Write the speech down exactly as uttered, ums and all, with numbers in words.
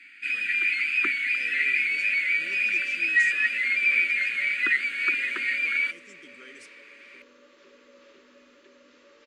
hilarious. More for the cheer side and the praise side.